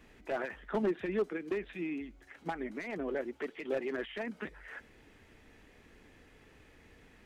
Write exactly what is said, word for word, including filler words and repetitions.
come se io prendessi, ma nemmeno, la, perché la Rinascente